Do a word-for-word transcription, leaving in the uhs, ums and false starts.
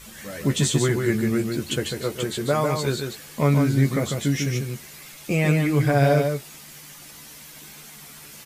right. which is just a way of getting rid of checks, of checks and balances under the new Constitution. And you have